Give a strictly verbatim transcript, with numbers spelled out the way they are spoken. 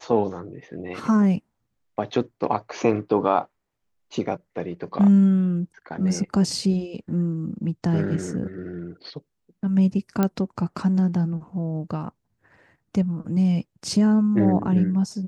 そうなんですね。はい。まあ、ちょっとアクセントが違ったりとうかん、ですかね。難しい、うん、みうたいです。ーん、そ、アメリカとかカナダの方が、でもね、治安うん、もあうん。ります